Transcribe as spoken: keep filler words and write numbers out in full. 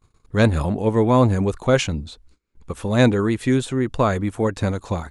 Rehnhjelm overwhelmed him with questions, but Falander refused to reply before ten o'clock.